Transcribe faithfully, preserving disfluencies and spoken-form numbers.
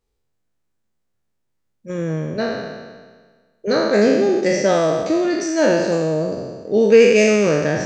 うん、ななんか日本ってさ、強烈なるその、欧米系のものに対す